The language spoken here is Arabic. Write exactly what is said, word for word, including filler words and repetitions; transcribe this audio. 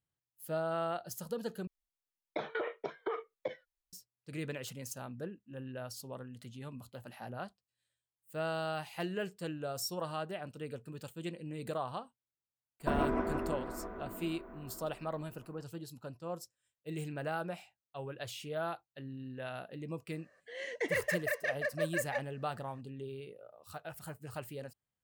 فاستخدمت الكمبيوتر تقريبا عشرين سامبل للصور اللي تجيهم بمختلف الحالات. فحللت الصورة هذه عن طريق الكمبيوتر فيجن إنه يقراها ككنتورز. في مصطلح مرة مهم في الكمبيوتر فيجن اسمه كنتورز، اللي هي الملامح أو الأشياء اللي ممكن تختلف يعني تميزها عن الباك جراوند اللي في الخلفية نفسها.